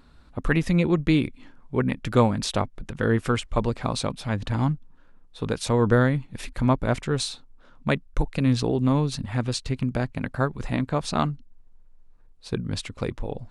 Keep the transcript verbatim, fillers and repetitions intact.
A pretty thing it would be, wouldn't it, to go and stop at the very first public house outside the town, so that Sowerberry, if he come up after us, might poke in his old nose and have us taken back in a cart with handcuffs on?" said Mister Claypole,